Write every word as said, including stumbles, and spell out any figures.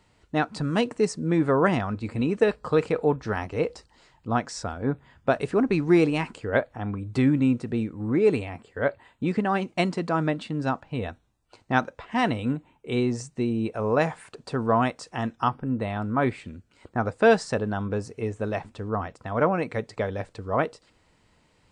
Now, to make this move around, you can either click it or drag it, like so. But if you want to be really accurate, and we do need to be really accurate, you can enter dimensions up here. Now, the panning is the left to right and up and down motion. Now, the first set of numbers is the left to right. Now, I don't want it to go left to right.